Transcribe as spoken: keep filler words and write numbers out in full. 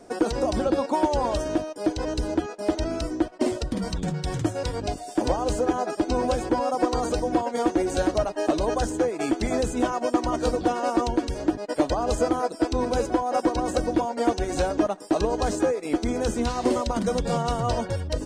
Top Vila Tucum. Balançado, não vai embora, balança com mal minha vez agora. Alô, parceiro, empina esse rabo na marca do down. Cavalo selado, não vai embora, balança com mal minha vez agora. Alô, parceiro, empina esse rabo na marca do down.